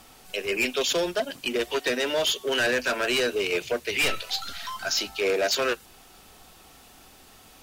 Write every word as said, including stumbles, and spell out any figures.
eh, de viento sonda, y después tenemos una alerta amarilla de fuertes vientos. Así que la zona